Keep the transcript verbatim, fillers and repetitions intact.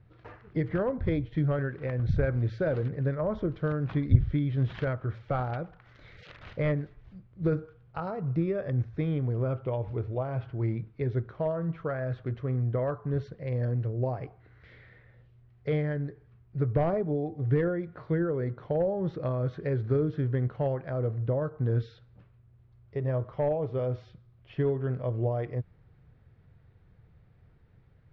if you're on page two hundred seventy-seven, and then also turn to Ephesians chapter five, and the idea and theme we left off with last week is a contrast between darkness and light. And the Bible very clearly calls us, as those who've been called out of darkness, it now calls us children of light. And